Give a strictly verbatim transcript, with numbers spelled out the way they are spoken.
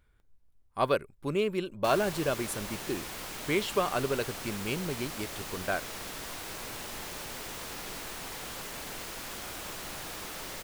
அவர் புனேவில் பாலாஜிராவை சந்தித்து பேஷ்வா அலுவலகத்தின் மேன்மையை ஏற்றுக்கொண்டார்.